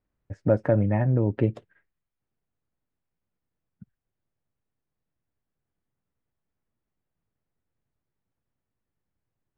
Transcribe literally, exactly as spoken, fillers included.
¿Vas caminando o qué?